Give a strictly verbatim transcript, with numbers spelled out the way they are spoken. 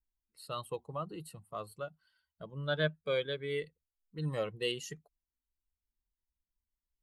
Lisans okumadığı için fazla. Ya bunlar hep böyle bir bilmiyorum değişik